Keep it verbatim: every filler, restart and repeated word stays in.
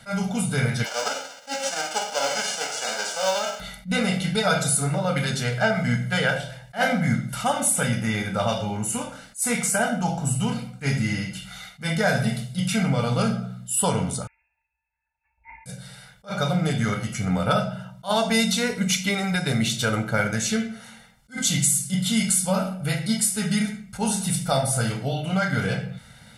dokuz derece kalır. Hepsinin toplamı yüz sekseni de sağlar. Demek ki B açısının alabileceği en büyük değer, en büyük tam sayı değeri daha doğrusu seksen dokuzdur dedik. Ve geldik iki numaralı sorumuza. Bakalım ne diyor iki numara? A B C üçgeninde demiş canım kardeşim. üç x, iki x var ve x de bir pozitif tam sayı olduğuna göre